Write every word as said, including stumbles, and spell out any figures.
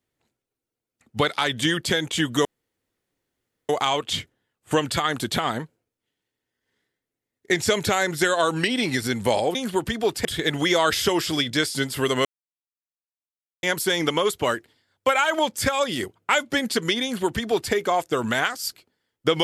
but I do tend to go out from time to time. And sometimes there are meetings involved where people t- and we are socially distanced for the most. I am saying the most part, but I will tell you, I've been to meetings where people take off their mask.